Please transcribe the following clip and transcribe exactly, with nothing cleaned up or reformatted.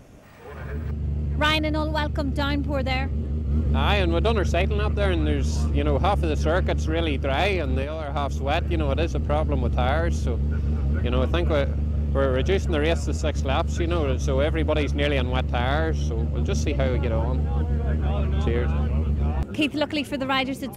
Ryan and all, welcome downpour there. Aye, and we've done our cycling up there, and there's, you know, half of the circuit's really dry and the other half's wet. You know, it is a problem with tyres, so, you know, I think we're, we're reducing the race to six laps, you know, so everybody's nearly on wet tyres, so we'll just see how we get on. Cheers. Keith, luckily for the riders, it's